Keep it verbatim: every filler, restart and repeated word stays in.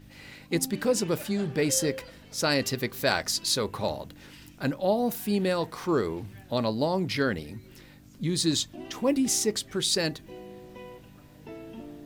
It's because of a few basic scientific facts, so-called. An all-female crew on a long journey uses twenty-six percent